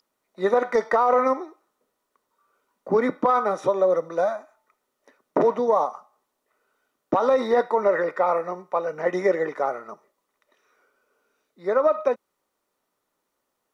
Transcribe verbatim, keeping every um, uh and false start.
இதற்கு காரணம் குறிப்பாக நான் சொல்ல விரும்பல, பொதுவாக பல இயக்குநர்கள் காரணம், பல நடிகர்கள் காரணம். இருபத்தஞ்சு